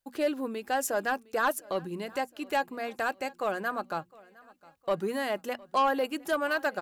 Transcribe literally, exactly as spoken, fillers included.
मुखेल भुमिका सदां त्याच अभिनेत्याक कित्याक मेळटा तें कळना म्हाका. अभिनयांतलें अ लेगीत जमना ताका.